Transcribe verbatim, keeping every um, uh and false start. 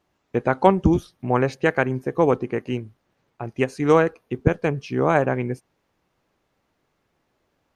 Eta kontuz molestiak arintzeko botikekin, antiazidoek hipertentsioa eragin dezakete.